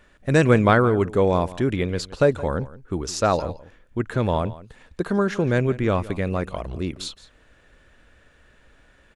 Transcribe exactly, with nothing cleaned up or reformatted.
And then when Myra would go off duty and Miss Cleghorn, who was sallow, would come on, the commercial men would be off again like autumn leaves.